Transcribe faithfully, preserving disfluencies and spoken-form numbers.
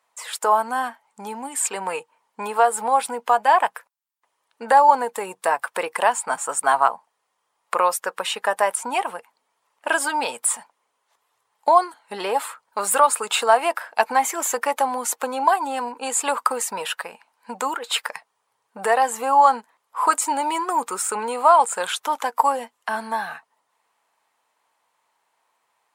что она немыслимый, невозможный подарок? Да он это и так прекрасно осознавал. Просто пощекотать нервы? Разумеется. Он, Лев, взрослый человек, относился к этому с пониманием и с легкой усмешкой. Дурочка. Да разве он хоть на минуту сомневался, что такое она?